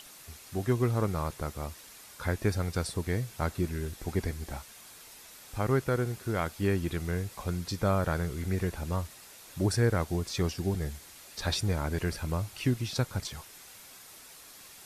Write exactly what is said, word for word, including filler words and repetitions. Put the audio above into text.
목욕을 하러 나왔다가 갈대 상자 속에 아기를 보게 됩니다. 바로에 따른 그 아기의 이름을 건지다라는 의미를 담아 모세라고 지어주고는 자신의 아들을 삼아 키우기 시작하지요.